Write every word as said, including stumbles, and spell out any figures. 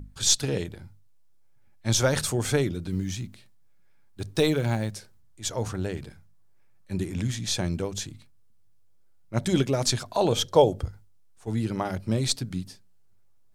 gestreden. En zwijgt voor velen de muziek. De tederheid is overleden. En de illusies zijn doodziek. Natuurlijk laat zich alles kopen, voor wie er maar het meeste biedt.